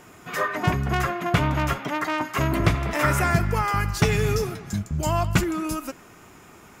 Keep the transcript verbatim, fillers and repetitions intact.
As I watch you walk through the